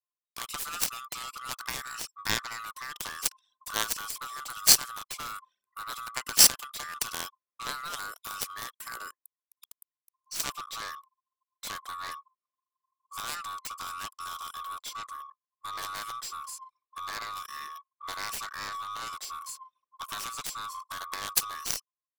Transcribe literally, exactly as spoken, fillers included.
Because it's a truth that a man to me.